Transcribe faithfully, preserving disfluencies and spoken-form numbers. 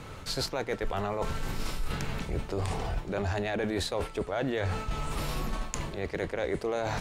persis lah kayak tip analog gitu, dan hanya ada di soft tube aja. Ya kira-kira itulah